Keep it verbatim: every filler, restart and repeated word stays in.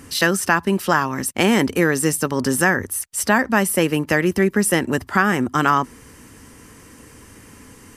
show-stopping flowers, and irresistible desserts. Start by saving thirty-three percent with Prime on all